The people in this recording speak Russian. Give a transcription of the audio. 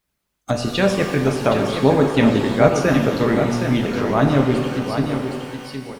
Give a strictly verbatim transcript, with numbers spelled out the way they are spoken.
А сейчас я предоставлю слово тем делегациям, которые изъявили желание выступить сегодня.